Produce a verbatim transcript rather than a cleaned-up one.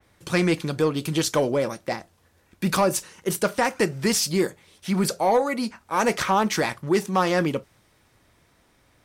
playmaking ability can just go away like that. Because it's the fact that this year, he was already on a contract with Miami to